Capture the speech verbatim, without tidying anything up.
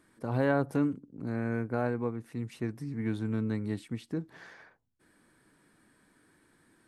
Da hayatın e, galiba bir film şeridi gibi gözünün önünden geçmiştir.